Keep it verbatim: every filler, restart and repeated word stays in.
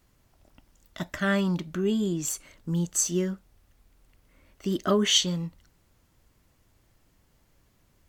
A kind breeze meets you. The ocean